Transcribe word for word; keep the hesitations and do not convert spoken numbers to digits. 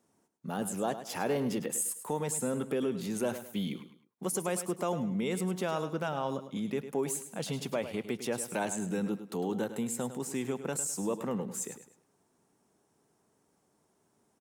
まずはチャレンジです。Começando pelo desafio. Você vai escutar o mesmo diálogo da aula e depois a gente vai repetir as frases dando toda a atenção possível para sua pronúncia.